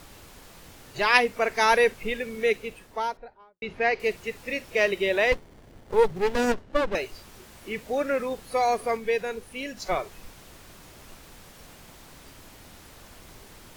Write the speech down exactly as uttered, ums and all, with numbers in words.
जाहि प्रकारे फिल्म में किछु पात्र आ विषय के चित्रित कैल गेल अछि ओ घृणास्पद अछि। ई पूर्ण रूप से असंवेदनशील छल।